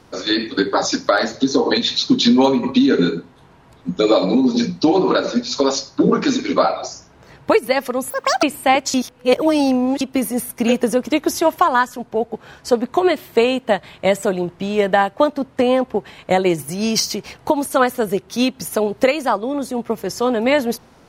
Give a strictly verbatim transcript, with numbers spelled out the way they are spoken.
prazer poder participar, especialmente discutindo a Olimpíada, juntando alunos de todo o Brasil, de escolas públicas e privadas. Pois é, foram cinquenta e sete equipes inscritas. Eu queria que o senhor falasse um pouco sobre como é feita essa Olimpíada, há quanto tempo ela existe, como são essas equipes, são três alunos e um professor, não é mesmo?